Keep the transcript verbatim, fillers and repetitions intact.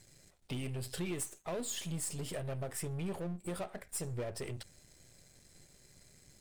Die Industrie ist ausschließlich an der Maximierung ihrer Aktienwerte interessiert.